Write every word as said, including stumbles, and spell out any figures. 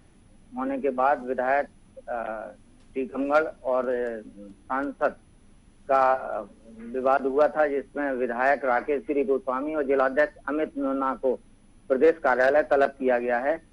होने के बाद विधायक टीकमगढ़ और सांसद का विवाद हुआ था, जिसमें विधायक राकेश गिरी गोस्वामी और जिलाध्यक्ष अमित नुन्ना को प्रदेश कार्यालय तलब किया गया है।